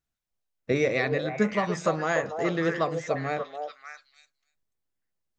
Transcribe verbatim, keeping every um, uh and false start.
هي يعني اللي بتطلع من السماعات، ايه اللي بيطلع من السماعات؟